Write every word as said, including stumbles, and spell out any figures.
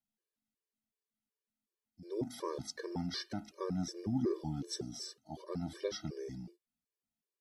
Notfalls kann man statt eines Nudelholzes auch eine Flasche nehmen.